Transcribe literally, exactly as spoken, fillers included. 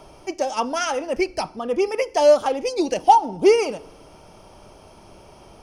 ไม่เจออาม่าเลยเนี่ยพี่กลับมาเนี่ยพี่ไม่ได้เจอใครเลยพี่อยู่แต่ห้องของพี่เนี่ย